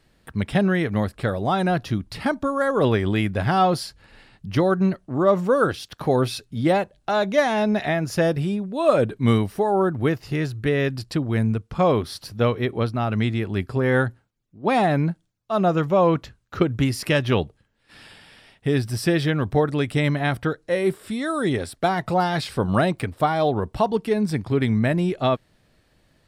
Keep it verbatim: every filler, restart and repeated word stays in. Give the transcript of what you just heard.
McHenry of North Carolina to temporarily lead the House. Jordan reversed course yet again and said he would move forward with his bid to win the post, though it was not immediately clear when another vote could be scheduled. His decision reportedly came after a furious backlash from rank-and-file Republicans, including many of